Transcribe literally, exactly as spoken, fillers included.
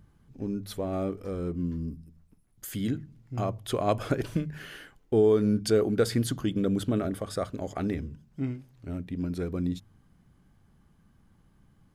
und zwar ähm, viel mhm. abzuarbeiten. Und äh, um das hinzukriegen, da muss man einfach Sachen auch annehmen, mhm. ja, die man selber nicht